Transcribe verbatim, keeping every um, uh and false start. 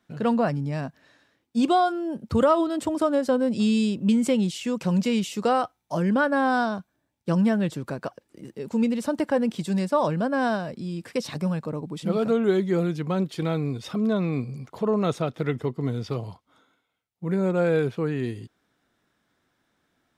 그런 거 아니냐. 이번 돌아오는 총선에서는 이 민생 이슈, 경제 이슈가 얼마나 영향을 줄까? 그러니까 국민들이 선택하는 기준에서 얼마나 이 크게 작용할 거라고 보십니까? 제가 늘 얘기하지만 지난 삼 년 코로나 사태를 겪으면서 우리나라의 소위